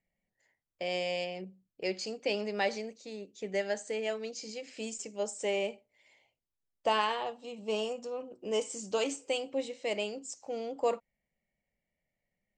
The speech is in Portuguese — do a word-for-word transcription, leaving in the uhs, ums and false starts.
É, eu te entendo, imagino que, que deva ser realmente difícil você estar vivendo nesses dois tempos diferentes com um corpo.